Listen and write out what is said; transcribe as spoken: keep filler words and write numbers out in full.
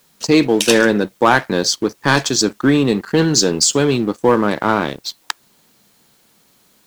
table there in the blackness, with patches of green and crimson swimming before my eyes.